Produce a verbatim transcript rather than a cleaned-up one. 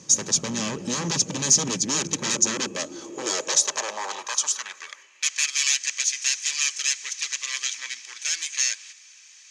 L'estat espanyol hi ha un dels primers híbrids bioarticulats a Europa, una aposta per la mobilitat sostenible. A part de la capacitat, hi ha una altra qüestió que per nosaltres és molt important i que